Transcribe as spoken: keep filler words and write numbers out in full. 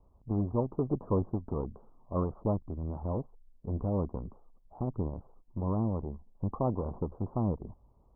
The results of the choice of goods are reflected in the health, intelligence, happiness, morality, and progress of society.